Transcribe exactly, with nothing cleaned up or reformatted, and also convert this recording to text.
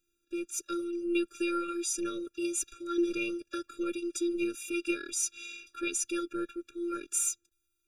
Its own nuclear arsenal is plummeting, according to new figures, Chris Gilbert reports.